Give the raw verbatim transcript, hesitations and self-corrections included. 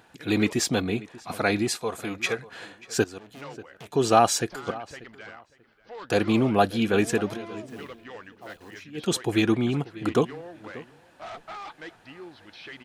Limity jsme my a Fridays for Future se zrodil jako zásek v termínu mladí velice dobře. Je to s povědomím, kdo?